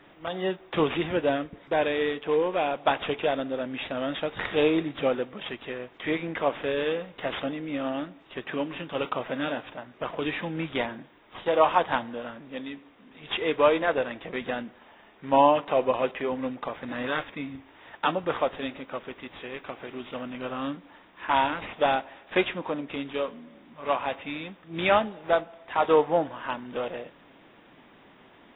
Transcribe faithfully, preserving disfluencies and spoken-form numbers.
من یه توضیح بدم برای تو و بچه‌ها که الان دارن میشنون. شاید خیلی جالب باشه که توی این کافه کسانی میان که تو عمرشون تا حالا کافه نرفتن و خودشون میگن، صراحت هم دارن، یعنی هیچ عیبایی ندارن که بگن ما تا به حال توی عمرمون کافه نرفتیم، اما به خاطر اینکه کافه تیتره، کافه روزنامه‌نگاران هست و فکر میکنیم که اینجا راحتیم، میان و تداوم هم داره.